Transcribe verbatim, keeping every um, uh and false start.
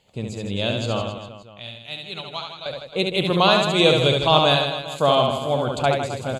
in the end zone. And, and you know, it, it reminds me of the comment from former Titans defensive